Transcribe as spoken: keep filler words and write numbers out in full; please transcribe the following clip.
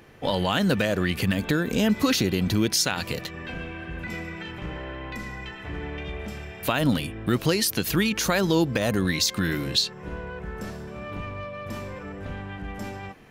Align the battery connector and push it into its socket. Finally, replace the three tri-lobe battery screws.